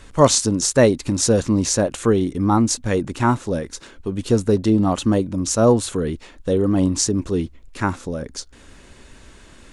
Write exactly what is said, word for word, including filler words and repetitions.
Protestant state can certainly set free, emancipate the Catholics, but because they do not make themselves free, they remain simply Catholics.